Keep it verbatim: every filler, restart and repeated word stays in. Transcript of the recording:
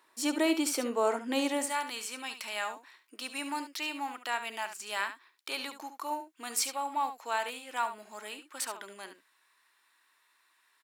जिब्रै दिसेम्बर नैरोजा नैजि मायथाइयाव, गिबि मन्थ्रि ममता बेनार्जीआ तेलुगुखौ मोनसेबाव मावख'आरि राव महरै फोसावदोंमोन।